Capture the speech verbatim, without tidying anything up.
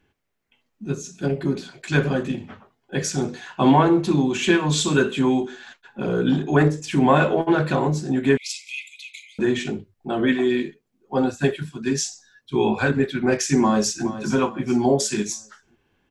That's very good, clever idea. Excellent. I want to share also that you uh, went through my own accounts and you gave some very good recommendation. And I really want to thank you for this to help me to maximize and develop even more sales.